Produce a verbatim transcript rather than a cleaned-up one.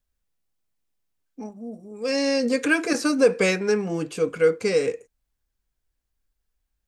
Mm, eh, yo creo que eso depende mucho. Creo que